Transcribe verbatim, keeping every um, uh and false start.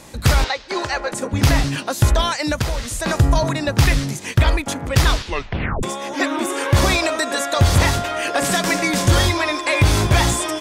A girl like you ever till we met. A star in the forties, centerfold in the fifties. Got me tripping out like these hippies. Queen of the discotheque. A seventies dream and an eighties best.